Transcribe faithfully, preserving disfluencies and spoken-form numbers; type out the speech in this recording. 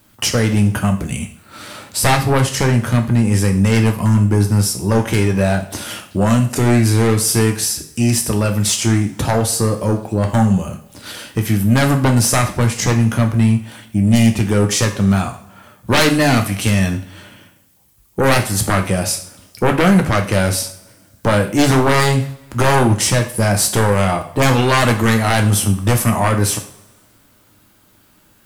Trading Company. Southwest Trading Company is a native-owned business located at one three zero six East eleventh Street, Tulsa, Oklahoma. If you've never been to Southwest Trading Company, you need to go check them out right now if you can, or after this podcast, or during the podcast. But either way, go check that store out. They have a lot of great items from different artists